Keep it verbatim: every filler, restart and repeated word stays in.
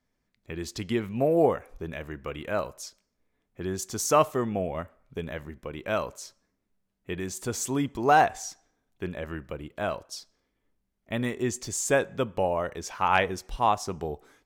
It is to give more than everybody else. It is to suffer more than everybody else. It is to sleep less than everybody else. And it is to set the bar as high as possible